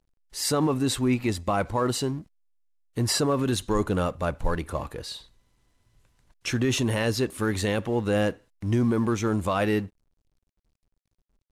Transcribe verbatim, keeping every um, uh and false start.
Some of this week is bipartisan, and some of it is broken up by party caucus. Tradition has it, for example, that new members are invited